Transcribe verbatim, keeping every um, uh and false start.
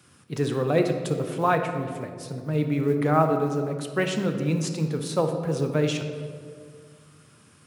It is related to the flight reflex and may be regarded as an expression of the instinct of self-preservation.